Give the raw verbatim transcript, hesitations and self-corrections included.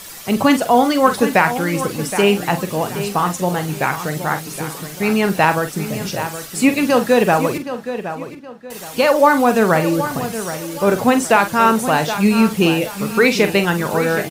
And Quince only works with factories that use safe, ethical, and responsible manufacturing practices with premium fabrics and finishes, so you can feel good about what you feel good about. What you feel good about. Get warm weather ready with Quince. Go to quince dot com slash U U P for free shipping on your order.